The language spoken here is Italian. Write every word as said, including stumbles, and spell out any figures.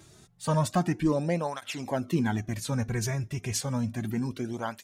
Sono state più o meno una cinquantina le persone presenti che sono intervenute durante